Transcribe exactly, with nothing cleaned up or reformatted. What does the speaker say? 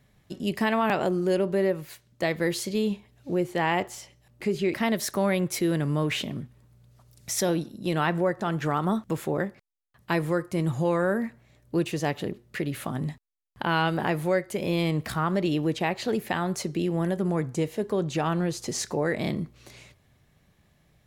You kind of want a little bit of diversity with that because you're kind of scoring to an emotion. So, you know, I've worked on drama before. I've worked in horror, which was actually pretty fun. Um, I've worked in comedy, which I actually found to be one of the more difficult genres to score in.